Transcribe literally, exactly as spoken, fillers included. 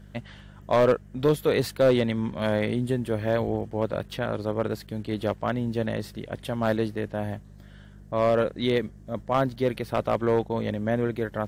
और दोस्तों इसका यानी इंजन जो है वो बहुत अच्छा और ज़बरदस्त, क्योंकि जापानी इंजन है इसलिए अच्छा माइलेज देता है। और ये पांच गियर के साथ आप लोगों को यानी मैनुअल गियर